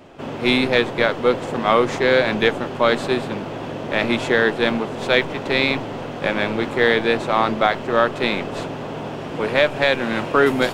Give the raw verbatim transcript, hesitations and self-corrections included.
He has got books from OSHA and different places, and, and he shares them with the safety team, and then we carry this on back to our teams. We have had an improvement